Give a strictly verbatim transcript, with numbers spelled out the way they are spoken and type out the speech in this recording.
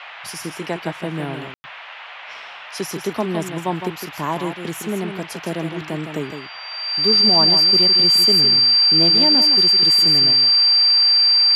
Susitikę kafemione. Susitikom, nes buvom taip sutarę ir prisiminėm, kad sutarėm būtent taip. Du žmonės, kurie prisiminė. Ne vienas, kuris prisiminė.